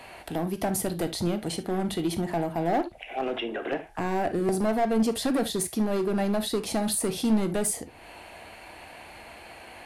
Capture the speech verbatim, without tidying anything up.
No, witam serdecznie, bo się połączyliśmy. Halo, halo. Halo, dzień dobry. A rozmowa będzie przede wszystkim o jego najnowszej książce Chiny bez